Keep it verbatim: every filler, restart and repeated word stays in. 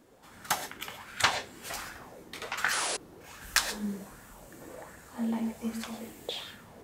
I like this orange.